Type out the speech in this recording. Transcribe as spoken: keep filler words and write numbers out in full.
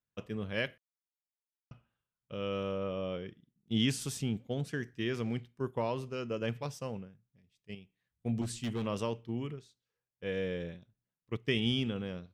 batendo recorde. Uh, e isso, assim, com certeza, muito por causa da, da, da inflação, né? A gente tem combustível nas alturas, é, proteína, né?